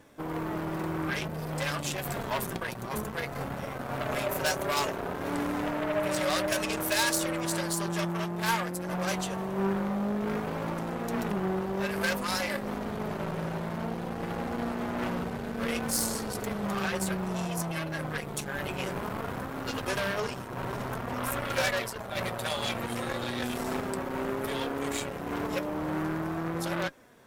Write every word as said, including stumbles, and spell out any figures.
Right, downshift, off the brake, off the brake. Wait for that throttle. Because you are coming in faster, and if you start still jumping on power, it's going to bite you. Let it rev higher. Brakes, stabilize, are easing out of that brake, turning in. A little bit early. I can, I can tell that was early and feel it pushing. Yep. It's alright.